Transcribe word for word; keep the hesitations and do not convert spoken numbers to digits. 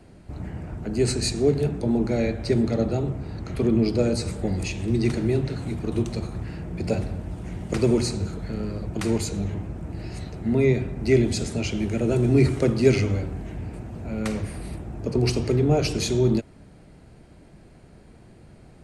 Одесса сегодня помогает тем городам, которые нуждаются в помощи, в медикаментах и продуктах питания, продовольственных, э, продовольственных групп. Мы делимся с нашими городами, мы их поддерживаем, э, потому что понимаю, что сегодня